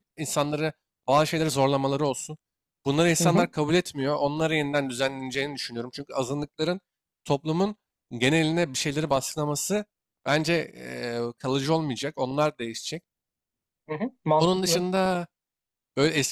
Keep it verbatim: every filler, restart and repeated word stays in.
insanları bazı şeyleri zorlamaları olsun. Bunları Hı hı. insanlar kabul etmiyor. Onlara yeniden düzenleneceğini düşünüyorum. Çünkü azınlıkların toplumun geneline bir şeyleri baskılaması bence eee, kalıcı olmayacak. Onlar değişecek. Hı hı. Onun Mantıklı. dışında böyle